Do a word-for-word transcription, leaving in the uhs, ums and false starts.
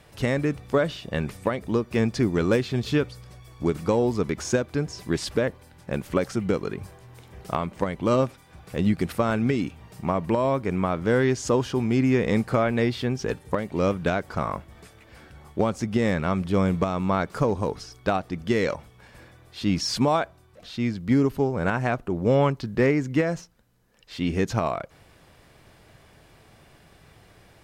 Candid, fresh, and frank look into relationships with goals of acceptance, respect, and flexibility. I'm Frank Love, and you can find me, my blog, and my various social media incarnations at frank love dot com. Once again, I'm joined by my co-host, Doctor Gail. She's smart, she's beautiful, and I have to warn today's guest, she hits hard.